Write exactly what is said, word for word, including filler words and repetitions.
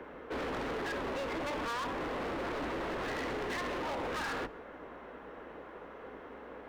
ดีขึ้นไหมคะห้าสิบหกค่ะ